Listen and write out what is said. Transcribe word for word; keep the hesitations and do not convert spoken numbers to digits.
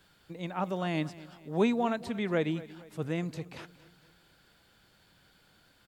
in other lands. We want it to be ready for them to come.